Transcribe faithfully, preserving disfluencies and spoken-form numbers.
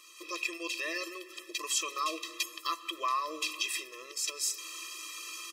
Para que o moderno, o profissional atual de finanças